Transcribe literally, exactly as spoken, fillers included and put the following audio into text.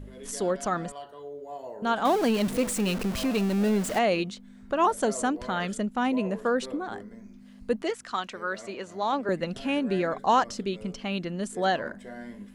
sorts are mis- not only in fixing and computing the moon's age, but also sometimes in finding the first month. But this controversy is longer than can be or ought to be contained in this letter.